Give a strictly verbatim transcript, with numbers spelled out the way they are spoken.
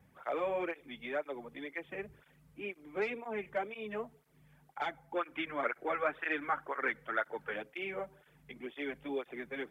trabajadores, liquidando como tiene que ser, y vemos el camino a continuar, cuál va a ser el más correcto, la cooperativa. Inclusive estuvo el secretario